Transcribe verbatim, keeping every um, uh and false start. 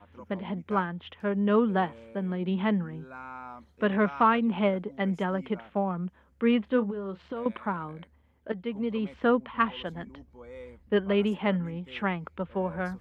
but had blanched her no less than Lady Henry. But her fine head and delicate form breathed a will so proud, a dignity so passionate, that Lady Henry shrank before her.